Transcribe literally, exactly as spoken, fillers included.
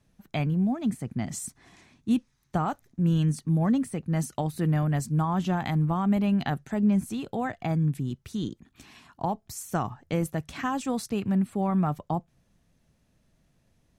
any morning sickness. 입덧 means morning sickness, also known as nausea and vomiting of pregnancy, or N V P. 없어 is the casual statement form of 없